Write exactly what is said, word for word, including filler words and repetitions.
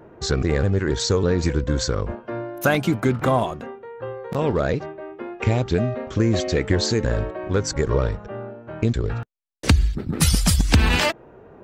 And the animator is so lazy to do so. Thank you, good God. All right. Captain, please take your seat and let's get right into it.